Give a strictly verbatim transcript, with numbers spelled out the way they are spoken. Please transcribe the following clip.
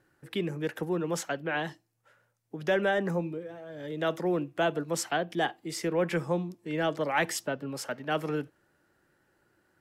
يمكن انهم يركبون المصعد معه، وبدل ما انهم يناظرون باب المصعد لا يصير وجههم يناظر عكس باب المصعد، يناظر